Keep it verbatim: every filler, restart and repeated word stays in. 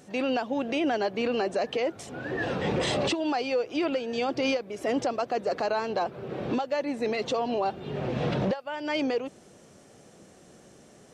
deal na hoodie na na deal na jacket. Chuma hiyo hiyo line yote hii ya Bicenta mpaka Jacaranda. Magari zimechomwa. Davana imeru